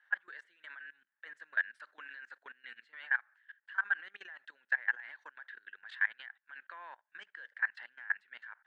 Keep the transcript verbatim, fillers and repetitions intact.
ยู เอส ดี เนี่ยมันเป็นเสมือนสกุลเงินสกุลหนึ่งใช่ไหมครับถ้ามันไม่มีแรงจูงใจอะไรให้คนมาถือหรือมาใช้เนี่ยมันก็ไม่เกิดการใช้งานใช่ไหมครับ